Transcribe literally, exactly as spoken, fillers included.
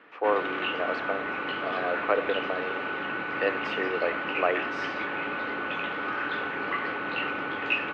For you know, I spent uh, quite a bit of money into like lights